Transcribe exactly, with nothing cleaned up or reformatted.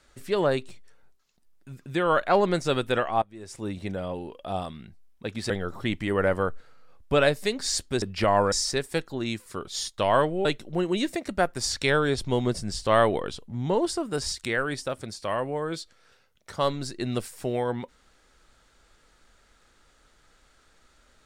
I feel like there are elements of it that are obviously, you know, um, like you said, are creepy or whatever. But I think specifically for Star Wars, like when when you think about the scariest moments in Star Wars, most of the scary stuff in Star Wars comes in the form